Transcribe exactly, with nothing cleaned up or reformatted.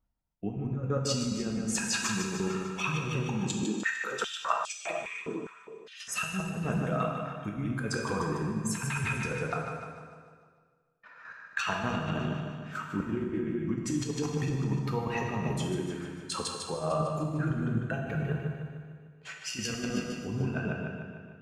온갖 신기한 사치품으로 화려하게 꾸며진 사람뿐 아니라 의미까지 거르는 사랑자다. 가난한 우리를 물질적 고통으로부터 해방해줄 저적과 꿈을 흐르는 땅이라면 시장은 오늘날